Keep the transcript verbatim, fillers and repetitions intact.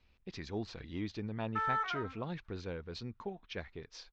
It is also used in the manufacture of life preservers and cork jackets.